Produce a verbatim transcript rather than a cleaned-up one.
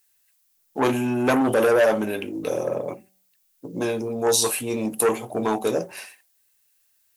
واللامبالاة بقى من ال من الموظفين بتوع الحكومة وكده.